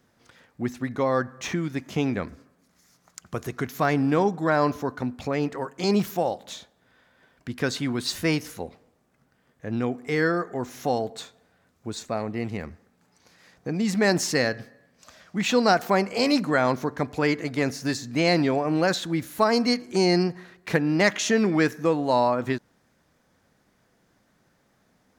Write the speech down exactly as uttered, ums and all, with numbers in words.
with regard to the kingdom. But they could find no ground for complaint or any fault, because he was faithful, and no error or fault was found in him. Then these men said, "We shall not find any ground for complaint against this Daniel unless we find it in connection with the law of his